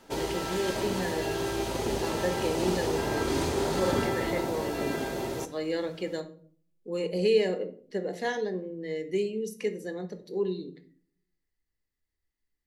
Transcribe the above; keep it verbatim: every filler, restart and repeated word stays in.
كمية فيها قعدات جميلة وصورة كده حلوة وصغيرة كده. وهي بتبقى فعلا دي يوز كده زي ما انت بتقول.